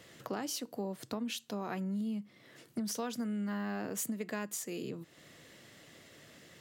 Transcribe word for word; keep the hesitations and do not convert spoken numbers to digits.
классику в том, что они, им сложно на, с навигацией.